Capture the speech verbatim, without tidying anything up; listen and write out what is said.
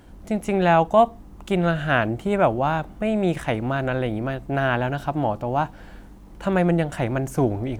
จริงๆแล้วก็กินอาหารที่แบบว่าไม่มีไขมันอะไรอย่างนี้มานานแล้วนะครับหมอแต่ว่าทำไมมันยังไขมันสูงอยู่อีก